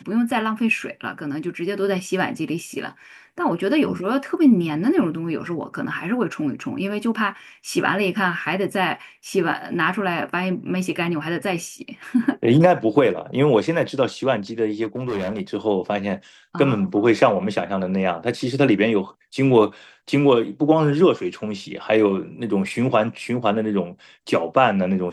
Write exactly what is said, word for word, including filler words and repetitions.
不用再浪费水了，可能就直接都在洗碗机里洗了。但我觉得有时候特别粘的那种东西，有时候我可能还是会冲一冲，因为就怕洗完了一看还得再洗碗，拿出来发现没洗干净，我还得再洗。呃应该不会了，因为我现在知道洗碗机的一些工作原理之后，我发现根本啊，不会像我们想象的那样。它其实它里边有经过经过不光是热水冲洗，还有那种循环循环的那种搅拌的那种